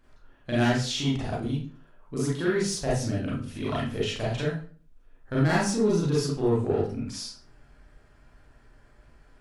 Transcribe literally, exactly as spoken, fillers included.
A nice she-tabby was a curious specimen of the feline fish catcher. Her master was a disciple of Walton's.